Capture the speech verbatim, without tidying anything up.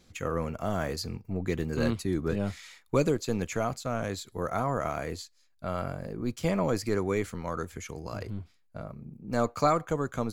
our own eyes, and we'll get into that mm, too. But yeah. whether it's in the trout's eyes or our eyes, uh, we can't always get away from artificial light. Mm-hmm. Um, now, cloud cover comes